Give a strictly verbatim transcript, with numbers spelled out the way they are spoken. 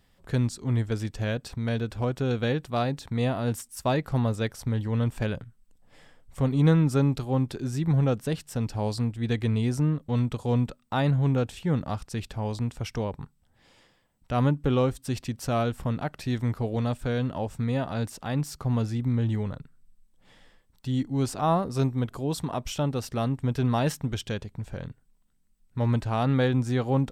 Hopkins Universität meldet heute weltweit mehr als zwei Komma sechs Millionen Fälle. Von ihnen sind rund siebenhundertsechzehntausend wieder genesen und rund hundertvierundachtzigtausend verstorben. Damit beläuft sich die Zahl von aktiven Corona-Fällen auf mehr als eins Komma sieben Millionen. Die U S A sind mit großem Abstand das Land mit den meisten bestätigten Fällen. Momentan melden sie rund